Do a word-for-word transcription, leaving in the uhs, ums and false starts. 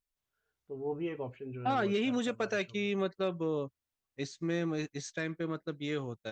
तो वो भी एक ऑप्शन जो है हाँ वो यही अच्छा मुझे रहता है पता है बच्चों के कि लिए। मतलब इसमें इस टाइम पे मतलब ये होता है